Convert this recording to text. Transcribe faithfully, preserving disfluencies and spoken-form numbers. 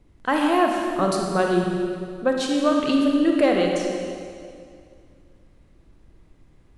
I have, answered Marie, but she won't even look at it.